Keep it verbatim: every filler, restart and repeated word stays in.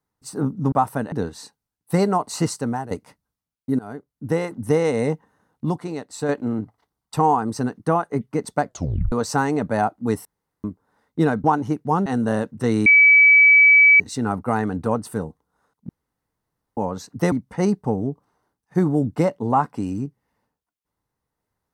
the buffeters. They're not systematic. You know, they're, they're looking at certain times, and it, di- it gets back to what we were saying about with, you know, one hit one and the, the you know, of Graham and Doddsville was there were people who will get lucky